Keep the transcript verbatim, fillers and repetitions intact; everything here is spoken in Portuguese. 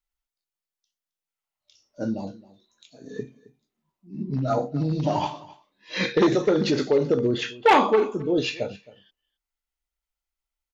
Não. Não, não. É exatamente isso, quarenta e dois. Porra, quarenta e dois, cara.